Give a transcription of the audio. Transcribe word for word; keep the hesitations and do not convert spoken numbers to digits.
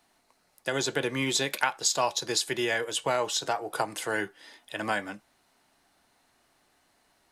There is a bit of music at the start of this video as well, so that will come through in a moment.